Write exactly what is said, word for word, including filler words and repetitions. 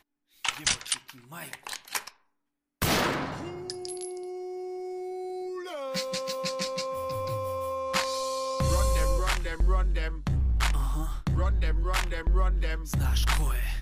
Ебать, майку. Run them, run them, run them. Uh-huh. Run them, run them, run them. Знаешь кое.